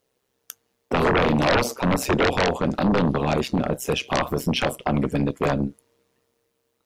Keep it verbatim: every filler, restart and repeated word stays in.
Darüber hinaus kann es jedoch auch in anderen Bereichen als der Sprachwissenschaft angewendet werden.